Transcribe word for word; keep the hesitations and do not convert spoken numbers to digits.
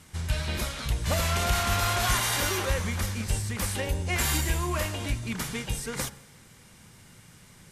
That's a very easy thing if you're doing the Ibiza.